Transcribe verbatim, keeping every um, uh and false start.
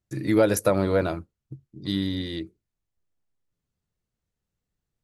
Igual está muy buena. Y